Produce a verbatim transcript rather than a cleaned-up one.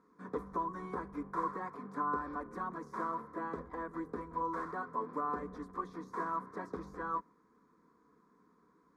If only I could go back in time, I'd tell myself that everything will end up alright. Just push yourself, test yourself.